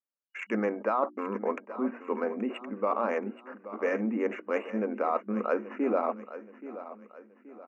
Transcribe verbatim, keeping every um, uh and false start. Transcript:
Stimmen Daten und Prüfsummen nicht überein, werden die entsprechenden Daten als fehlerhaft